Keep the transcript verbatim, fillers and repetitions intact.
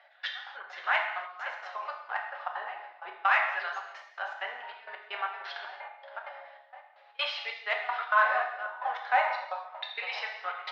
Sie meinten, und das ist vor kurzem vor allem, wie meinen Sie das, dass wenn wir mit jemandem streiten, ich mich selber frage, warum streite ich überhaupt? Will ich jetzt nur nicht